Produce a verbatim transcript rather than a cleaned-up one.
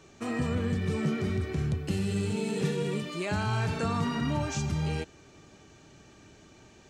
Így jártam most én.